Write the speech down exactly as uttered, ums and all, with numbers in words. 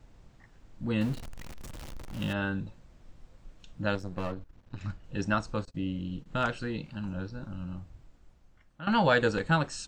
wind, and that is a bug. It is not supposed to be. Well, actually, I don't know. Is it? I don't know. I don't know why it does it. It kind of like